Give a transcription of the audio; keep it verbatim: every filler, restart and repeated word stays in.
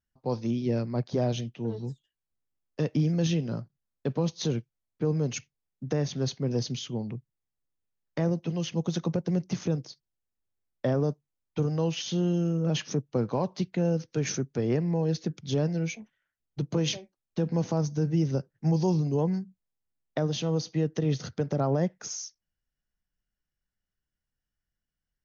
para o dia, maquiagem, tudo. Pois. Eh, E imagina, eu posso dizer, pelo menos décimo, décimo primeiro, décimo segundo, ela tornou-se uma coisa completamente diferente. Ela tornou-se, acho que foi para gótica, depois foi para emo, esse tipo de géneros. Depois Ok. teve uma fase da vida, mudou de nome. Ela chamava-se Beatriz, de repente era Alex.